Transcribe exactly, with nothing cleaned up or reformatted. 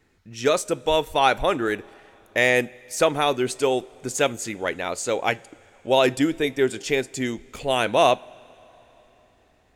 just above five hundred, and somehow they're still the seventh seed right now. So I, while I do think there's a chance to climb up,